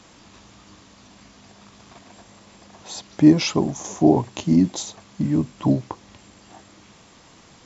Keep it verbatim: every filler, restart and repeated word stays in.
спешл фор кидс ютуб